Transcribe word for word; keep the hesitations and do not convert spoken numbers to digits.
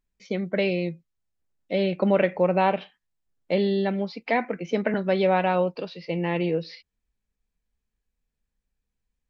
siempre eh, como recordar el- la música porque siempre nos va a llevar a otros escenarios.